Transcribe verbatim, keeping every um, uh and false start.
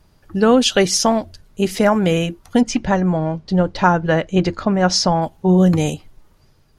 Loge récente et fermée principalement de notables et de commerçants rouennais.